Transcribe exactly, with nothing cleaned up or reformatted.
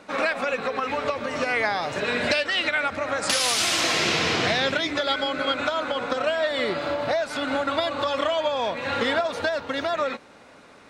Referee como el Bulldog Villegas denigra la profesión. El ring de la Monumental Monterrey es un monumento al robo. Y ve usted primero el...